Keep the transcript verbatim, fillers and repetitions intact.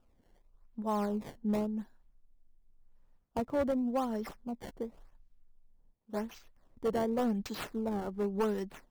Wise men. I call them wise, not stiff. Thus did I learn to slur over words